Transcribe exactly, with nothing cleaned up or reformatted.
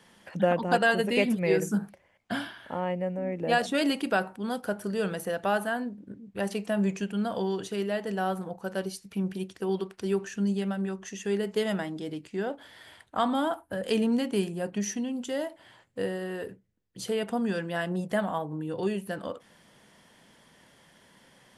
Kadar O da kadar da haksızlık değil mi etmeyelim. diyorsun? Aynen öyle. Ya şöyle ki bak buna katılıyorum mesela bazen gerçekten vücuduna o şeyler de lazım o kadar işte pimpirikli olup da yok şunu yemem yok şu şöyle dememen gerekiyor ama e, elimde değil ya düşününce e, şey yapamıyorum yani midem almıyor o yüzden